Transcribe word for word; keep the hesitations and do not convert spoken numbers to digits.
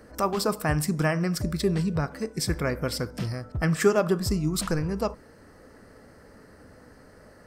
तो आप वो सब फैंसी ब्रांड नेम्स के पीछे नहीं भाग के इसे ट्राई कर सकते हैं। आई एम श्योर आप जब इसे यूज करेंगे तो आप